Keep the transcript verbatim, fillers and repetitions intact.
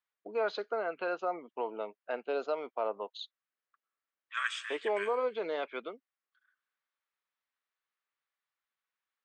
Bu gerçekten enteresan bir problem. Enteresan bir paradoks. Ya şey Peki gibi ondan önce ne yapıyordun?